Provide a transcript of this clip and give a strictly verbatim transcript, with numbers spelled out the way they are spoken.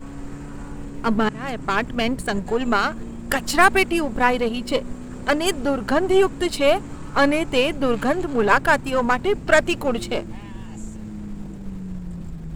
અમારા એપાર્ટમેન્ટ સંકુલમાં કચરાપેટી ઉભરાઈ રહી છે અને દુર્ગંધયુક્ત છે અને તે દુર્ગંધ મુલાકાતીઓ માટે પ્રતિકૂળ છે.